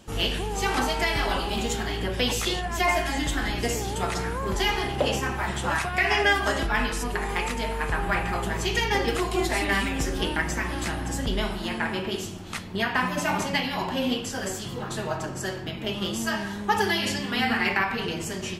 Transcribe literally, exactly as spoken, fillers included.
OK， 像我现在呢，我里面就穿了一个背心，下身呢就穿了一个西装长裤，这样呢你可以上班穿。刚刚呢我就把纽扣打开，直接把它当外套穿。现在呢纽扣扣起来呢还是可以当上衣穿的，只是里面我们一样搭配配型。你要搭配像我现在，因为我配黑色的西裤嘛，所以我整身里面配黑色，或者呢有时你们要拿来搭配连身裙。